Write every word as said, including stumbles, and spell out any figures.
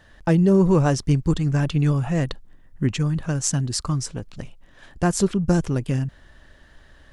"I know who has been putting that in your head," rejoined her son disconsolately. "That's little Bertel again."